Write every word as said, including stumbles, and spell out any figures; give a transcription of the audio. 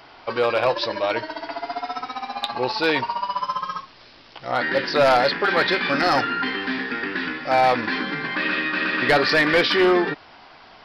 I'll be able to help somebody. We'll see. Alright, that's, uh, that's pretty much it for now. Um, you got the same issue.